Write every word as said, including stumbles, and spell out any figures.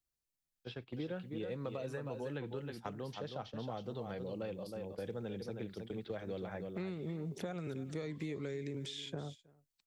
الشاشه الكبيره، يا اما بقى زي ما بقول لك دول نسحب لهم شاشه عشان هم عددهم هيبقى قليل اصلا، وتقريبا اللي مسجل تلتمية واحد ولا حاجه. امم فعلا الفي اي بي قليلين، مش